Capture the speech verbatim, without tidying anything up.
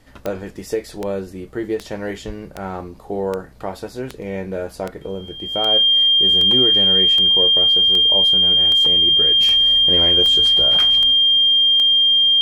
eleven fifty-six was the previous generation um, Core processors, and uh, socket eleven fifty-five is a newer generation Core processors, also known as Sandy Bridge. Anyway, that's just uh,